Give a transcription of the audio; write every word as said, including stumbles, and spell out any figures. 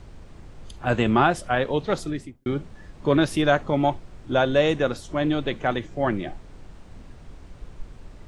Además, hay otra solicitud conocida como la Ley del Sueño de California.